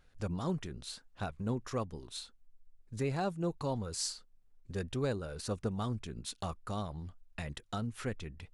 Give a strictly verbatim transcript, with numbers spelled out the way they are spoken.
The mountains have no troubles. They have no commerce. The dwellers of the mountains are calm and unfretted.